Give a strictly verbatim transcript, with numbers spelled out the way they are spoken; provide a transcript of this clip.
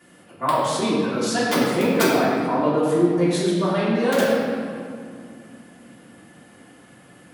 Now see that the second finger line followed a few paces behind the other.